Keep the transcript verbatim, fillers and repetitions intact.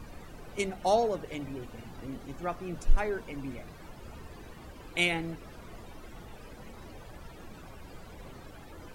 in all of N B A games, and throughout the entire N B A. And